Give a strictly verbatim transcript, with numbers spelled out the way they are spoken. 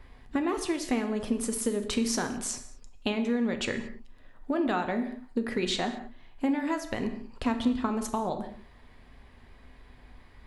My master's family consisted of two sons, Andrew and Richard, one daughter, Lucretia, and her husband, Captain Thomas Auld.